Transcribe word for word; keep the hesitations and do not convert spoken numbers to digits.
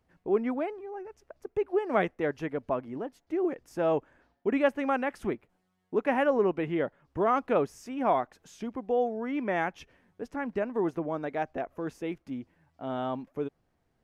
But when you win, you're like, that's, that's a big win right there, Jigabuggy. Let's do it. So what do you guys think about next week? Look ahead a little bit here. Broncos, Seahawks, Super Bowl rematch. This time Denver was the one that got that first safety um, for the